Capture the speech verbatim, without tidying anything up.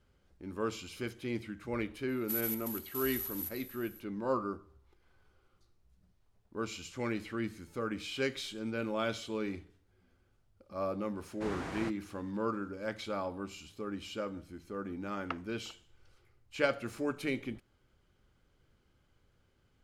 in verses fifteen through twenty-two, and then number three, from hatred to murder, verses twenty-three through thirty-six, and then lastly, uh, number four, D, from murder to exile, verses thirty-seven through thirty-nine. And this chapter fourteen continues.